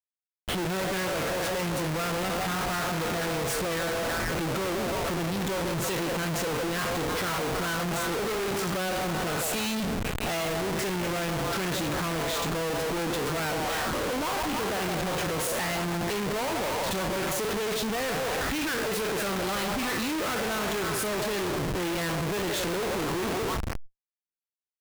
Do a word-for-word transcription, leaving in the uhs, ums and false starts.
He heard there by Coastlands and ran left car park in the Burial Square. If you go to the New Dublin City Council, the active travel plans. The other routes as well in Class C, uh, routes in and around Trinity College to Galway Bridge as well. But a lot of people getting in touch with us um, in Galway to talk about the situation there. Peter is with us on the line. Peter, you are the manager of the Salt Hill, the um, village, the local group.